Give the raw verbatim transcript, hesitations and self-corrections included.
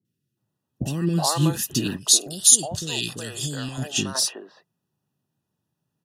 Parma's youth teams also play their home matches